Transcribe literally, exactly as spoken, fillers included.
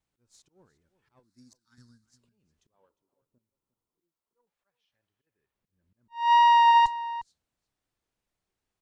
The story of how these islands came into our port is still fresh and vivid in the memory.